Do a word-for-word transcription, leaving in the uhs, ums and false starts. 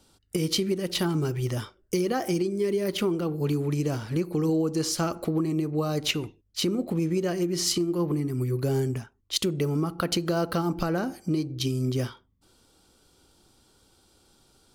Ekibira ky'amabira era erinnya lyakyo nga bw'oliwulira likulowoozesa ku bunene bwakyo. Kimu ku bibira ebisinga obunene mu Uganda. Kitudde mu makkati ga Kampala ne Jinja.